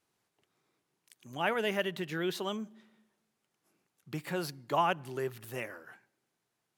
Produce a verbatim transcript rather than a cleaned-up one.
And why were they headed to Jerusalem? Because God lived there.